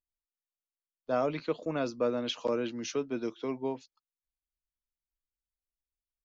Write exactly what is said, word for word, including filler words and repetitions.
در حالی که خون از بدنش خارج میشد به دکتر گفت